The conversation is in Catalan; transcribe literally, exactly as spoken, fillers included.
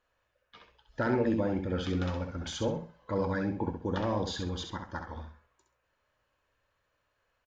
Tant li va impressionar la cançó que la va incorporar al seu espectacle.